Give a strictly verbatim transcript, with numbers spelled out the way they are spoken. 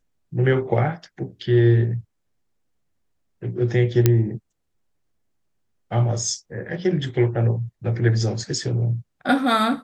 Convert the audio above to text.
no meu quarto, porque eu eu tenho aquele, ah, mas, é aquele de colocar no, na televisão, esqueci o nome. Aham.